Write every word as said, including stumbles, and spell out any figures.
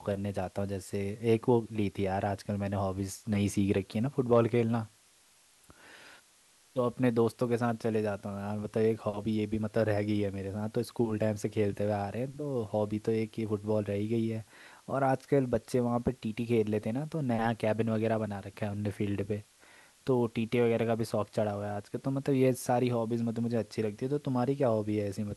करने जाता हूँ। जैसे एक वो ली थी यार, आजकल मैंने हॉबीज नई सीख रखी है ना, फुटबॉल खेलना। तो अपने दोस्तों के साथ चले जाता हूँ यार, मतलब एक हॉबी ये भी मतलब रह गई है मेरे साथ, तो स्कूल टाइम से खेलते हुए आ रहे हैं, तो हॉबी तो एक ही फुटबॉल रह ही गई है। और आजकल बच्चे वहाँ पे टीटी खेल लेते हैं ना, तो नया कैबिन वगैरह बना रखा है उनने फील्ड पे। तो टीटी वगैरह का भी शौक चढ़ा हुआ है आजकल। तो मतलब ये सारी हॉबीज मतलब मुझे अच्छी लगती है। तो तुम्हारी क्या हॉबी है ऐसी,